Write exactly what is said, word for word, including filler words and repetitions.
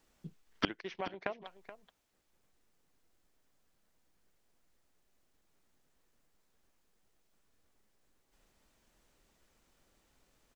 glücklich machen kann?